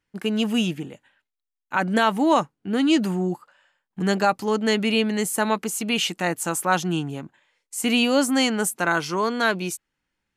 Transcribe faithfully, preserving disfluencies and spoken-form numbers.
не выявили. Одного, но не двух. Многоплодная беременность сама по себе считается осложнением. Серьезно и настороженно объясняет